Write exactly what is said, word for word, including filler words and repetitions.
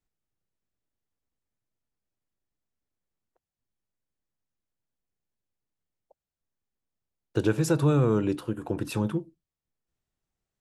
T'as déjà fait ça, toi, euh, les trucs de compétition et tout?